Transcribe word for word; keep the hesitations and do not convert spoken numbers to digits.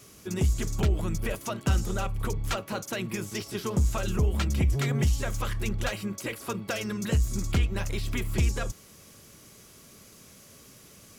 Nicht geboren, wer von anderen abkupfert, hat sein Gesicht schon verloren. Kickst gegen mich einfach den gleichen Text von deinem letzten Gegner. Ich spiel Feder.